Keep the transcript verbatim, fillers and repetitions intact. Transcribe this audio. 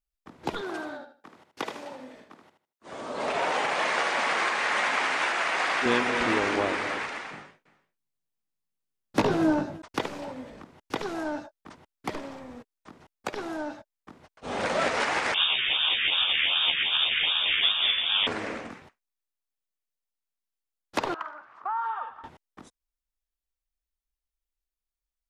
Game Player One.